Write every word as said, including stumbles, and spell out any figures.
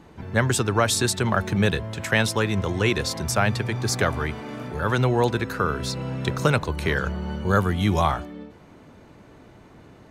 Members of the Rush system are committed to translating the latest in scientific discovery, wherever in the world it occurs, to clinical care wherever you are.